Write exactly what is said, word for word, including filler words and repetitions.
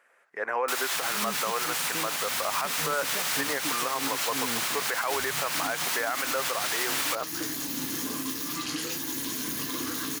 يعني هو اللي بيشرح الماده، هو اللي ماسك الماده، فحتى الدنيا كلها ملخبطه. الدكتور بيحاول يفهم معاك وبيعمل لازر عليه وفاهم